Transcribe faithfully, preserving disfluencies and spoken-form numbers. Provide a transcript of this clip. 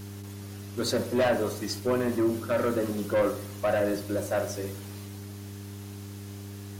Los empleados disponen de un carro de minigolf para desplazarse.